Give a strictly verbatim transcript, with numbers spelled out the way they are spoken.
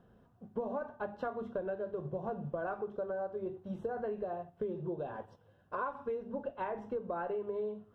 बहुत अच्छा कुछ करना चाहते हो, बहुत बड़ा कुछ करना चाहते हो, ये तीसरा तरीका है फेसबुक एड्स। आप फेसबुक एड्स के बारे में